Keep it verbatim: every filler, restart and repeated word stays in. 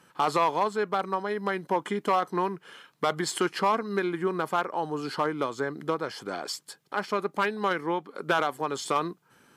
از آغاز برنامه مایند پاکی تا اکنون به بیست و چهار میلیون نفر آموزش‌های لازم داده شده است. هشتاد و پنج مایل روب در افغانستان،